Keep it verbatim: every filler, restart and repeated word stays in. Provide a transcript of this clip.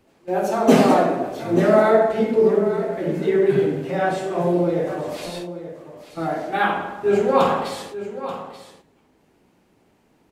That's how wide it is. And there are people who are, in theory, can cast all the way across. All right, now, there's rocks. There's rocks.